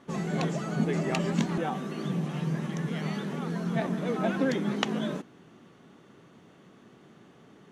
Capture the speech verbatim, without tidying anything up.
Yeah. Okay, that's three.